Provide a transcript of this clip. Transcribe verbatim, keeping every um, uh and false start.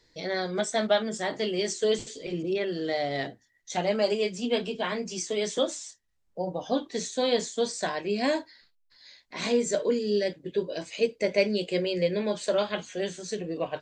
يعني انا مثلا بعمل ساعات اللي هي الصويا ص- اللي هي الشعريه ماريه دي، بجيب عندي صويا صوص وبحط الصويا صوص عليها. عايزه اقول لك بتبقى في حته تانية كمان، لان هم بصراحه الصويا صوص اللي بيبقوا